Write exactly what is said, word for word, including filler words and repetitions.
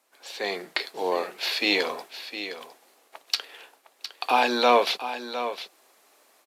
think or feel, feel. I love, I love